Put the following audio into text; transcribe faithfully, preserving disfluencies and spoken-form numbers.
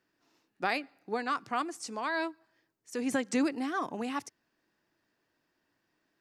right? We're not promised tomorrow. So he's like, do it now. And we have to